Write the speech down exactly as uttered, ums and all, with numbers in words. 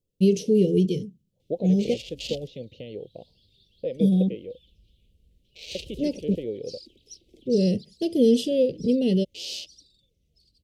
易出油一点。我感觉是中性偏油吧，它也没有特别油，它 T 七确实是有油的。对，那可能是你买的